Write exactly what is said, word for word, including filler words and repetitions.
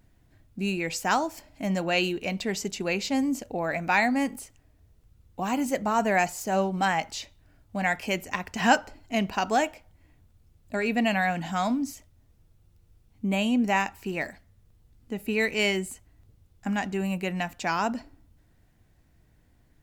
view yourself and the way you enter situations or environments? Why does it bother us so much when our kids act up in public or even in our own homes? Name that fear. The fear is, I'm not doing a good enough job.